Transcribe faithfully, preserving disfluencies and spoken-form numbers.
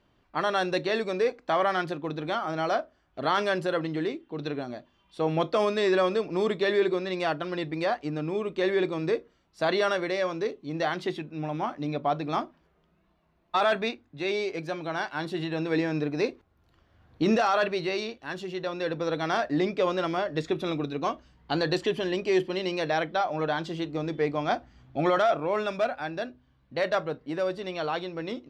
ஆனால் நான் இந்த கேள்விக்கு வந்து தவறான ஆன்சர் கொடுத்துருக்கேன், அதனால் ராங் ஆன்சர் அப்படின்னு சொல்லி கொடுத்துருக்காங்க. ஸோ மொத்தம் வந்து இதில் வந்து நூறு கேள்விகளுக்கு வந்து நீங்கள் அட்டன் பண்ணியிருப்பீங்க. இந்த நூறு கேள்விகளுக்கு வந்து சரியான விடையை வந்து இந்த ஆன்சர் ஷீட் மூலமாக நீங்கள் பார்த்துக்கலாம். ஆர்ஆர்பி ஜேஇ எக்ஸாமுக்கான ஆன்சர் ஷீட் வந்து வெளியே வந்திருக்குது. இந்த ஆர்ஆர்பி ஜேஇ ஆன்சர் ஷீட்டை வந்து எடுப்பதற்கான லிங்க்கை வந்து நம்ம டிஸ்கிரிப்ஷனில் கொடுத்துருக்கோம். அந்த டிஸ்கிரிப்ஷன் லிங்க்கை யூஸ் பண்ணி நீங்கள் டேரெக்டாக உங்களோட ஆன்சர் ஷீட்டுக்கு வந்து போய்க்கோங்க. உங்களோட roll number and then date of birth இதை வச்சு நீங்கள் லாகின் பண்ணி